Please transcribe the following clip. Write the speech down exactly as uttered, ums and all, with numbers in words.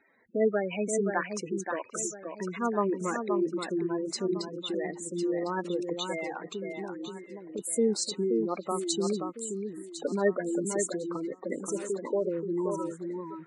Noé hastened back to his box, and how long it might be between my return to the U S and the arrival of the chair, I do not know. It seems to me not above two minutes, but Noé insisted upon it that it was a full quarter of an hour.